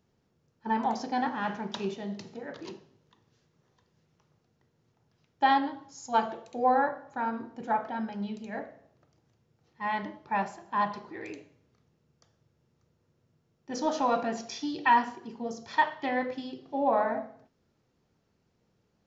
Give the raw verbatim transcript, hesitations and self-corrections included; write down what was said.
And I'm also going to add truncation to therapy. Then select or from the drop-down menu here and press add to query. This will show up as T F equals pet therapy or